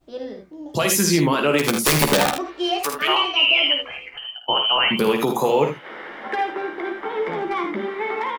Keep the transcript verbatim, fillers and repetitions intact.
Places you might not even think about. Umbilical cord.